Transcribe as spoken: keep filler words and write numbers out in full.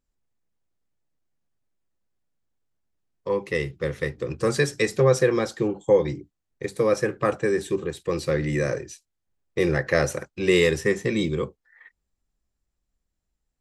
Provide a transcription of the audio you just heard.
Ok, perfecto. Entonces, esto va a ser más que un hobby. Esto va a ser parte de sus responsabilidades en la casa. Leerse ese libro.